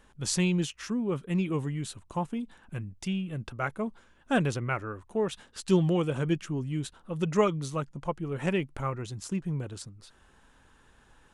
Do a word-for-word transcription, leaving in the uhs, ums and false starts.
The same is true of any overuse of coffee and tea and tobacco, and as a matter of course, still more the habitual use of the drugs like the popular headache powders and sleeping medicines.